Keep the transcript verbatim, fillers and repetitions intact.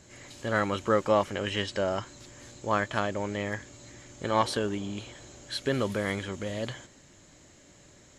That arm was broke off and it was just uh, wire tied on there. And also the spindle bearings were bad.